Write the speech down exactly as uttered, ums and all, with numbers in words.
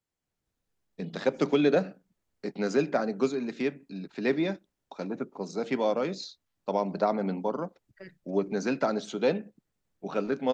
انت خدت كل ده، اتنازلت عن الجزء اللي في اللي في ليبيا وخليت القذافي بقى رئيس، طبعا بدعم من بره، واتنازلت عن السودان وخليت